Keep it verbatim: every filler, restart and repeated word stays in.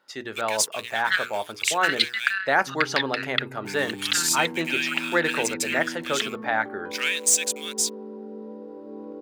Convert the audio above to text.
to develop a backup offensive lineman. That's where someone like Hampton comes in. I think it's critical that the next head coach of the Packers